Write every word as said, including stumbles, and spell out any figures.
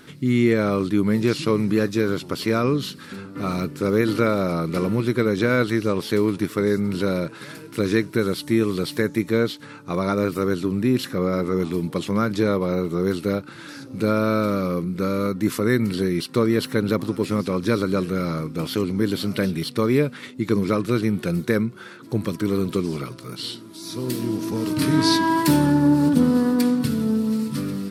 I els diumenges són viatges especials a través de, de la música de jazz i dels seus diferents eh, trajectes, estils, estètiques, a vegades a través d'un disc, a vegades a través d'un personatge, a vegades a través de, de, de diferents històries que ens ha proporcionat el jazz al llarg de, dels seus més de cent anys d'història i que nosaltres intentem compartir-les amb tots vosaltres. Sogno fortíssim.